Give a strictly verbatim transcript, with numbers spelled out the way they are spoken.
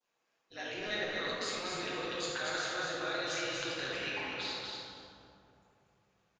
La línea de próximas minutos hace más de varias listas de vehículos.